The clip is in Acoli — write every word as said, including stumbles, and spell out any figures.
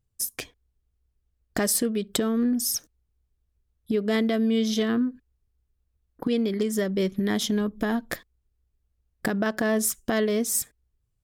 Kasubi Tombs, Uganda Museum, Queen Elizabeth National Park, Kabaka's Palace,